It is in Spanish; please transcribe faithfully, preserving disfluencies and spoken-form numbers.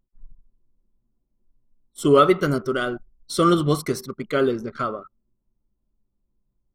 Su hábitat natural son los bosques tropicales de Java.